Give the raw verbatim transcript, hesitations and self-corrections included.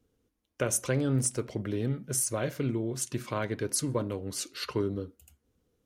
Das drängendste Problem ist zweifellos die Frage der Zuwanderungsströme.